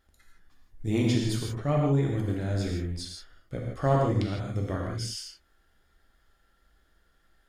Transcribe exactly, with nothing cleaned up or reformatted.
The ancients were probably or the Nazarenes, but probably not of the Barbus.